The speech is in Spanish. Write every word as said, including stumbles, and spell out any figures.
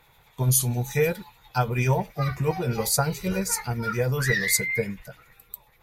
Con su mujer abrió un club en Los Ángeles a mediados de los setenta.